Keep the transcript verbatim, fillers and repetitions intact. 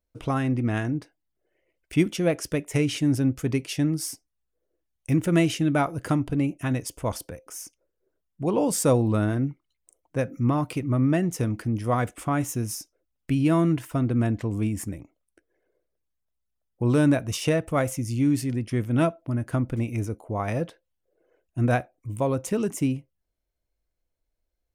supply and demand, future expectations and predictions, information about the company and its prospects. We'll also learn that market momentum can drive prices beyond fundamental reasoning. We'll learn that the share price is usually driven up when a company is acquired, and that volatility